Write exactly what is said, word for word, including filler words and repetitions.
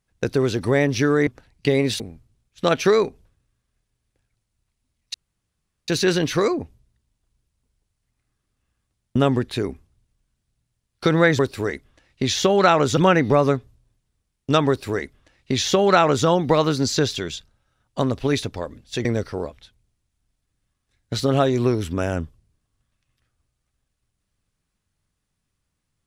that there was a grand jury gains. It's not true. It just isn't true. Number two, couldn't raise. Number three, he sold out his money, brother. Number three, he sold out his own brothers and sisters on the police department, saying they're corrupt. That's not how you lose, man.